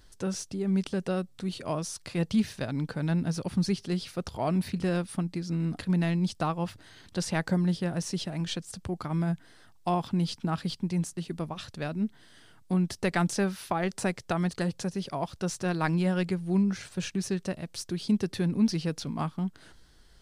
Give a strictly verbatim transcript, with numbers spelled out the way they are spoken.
dass die Ermittler da durchaus kreativ werden können. Also offensichtlich vertrauen viele von diesen Kriminellen nicht darauf, dass herkömmliche als sicher eingeschätzte Programme auch nicht nachrichtendienstlich überwacht werden. Und der ganze Fall zeigt damit gleichzeitig auch, dass der langjährige Wunsch, verschlüsselte Apps durch Hintertüren unsicher zu machen,